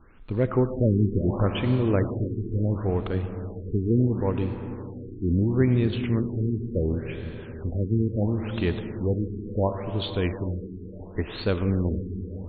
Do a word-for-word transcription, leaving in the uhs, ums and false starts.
The record claims that touching the legs of the pianoforte, covering the body, removing the instrument from the stage, and having it on a skid ready to start for the station is seven minutes.